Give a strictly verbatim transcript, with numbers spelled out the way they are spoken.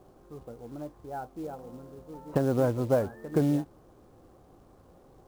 自毁我们的家地啊，我们都是现在都还是在跟